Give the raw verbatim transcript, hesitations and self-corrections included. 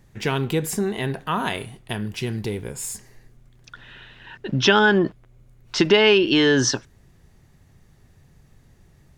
John Gibson, and I am Jim Davis. John, today is